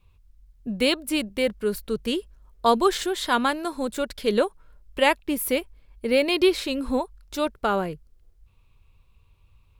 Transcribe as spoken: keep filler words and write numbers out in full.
দেবজিতদের প্রস্তুতি অবশ্য সামান্য হোঁচট খেল প্র্যাকটিসে রেনেডি সিংহ চোট পাওয়ায়